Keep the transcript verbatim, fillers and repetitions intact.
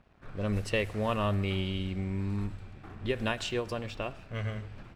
Then I'm going to take one on the... You have night shields on your stuff? Mm-hmm.